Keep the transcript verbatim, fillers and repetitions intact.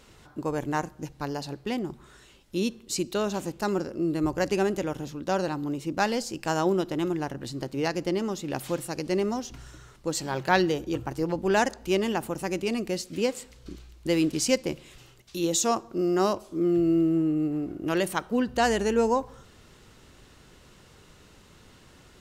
gobernar de espaldas al Pleno. Y si todos aceptamos democráticamente los resultados de las municipales y cada uno tenemos la representatividad que tenemos y la fuerza que tenemos, pues el alcalde y el Partido Popular tienen la fuerza que tienen, que es diez de veintisiete. Y eso no, mmm, no le faculta, desde luego,